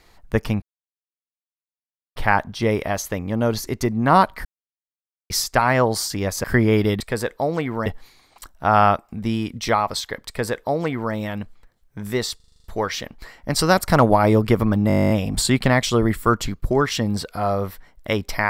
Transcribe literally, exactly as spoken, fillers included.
the concat J S thing. You'll notice it did not create a styles C S S created because it only ran uh, the JavaScript, because it only ran this portion. And so that's kind of why you'll give them a name. So you can actually refer to portions of a tag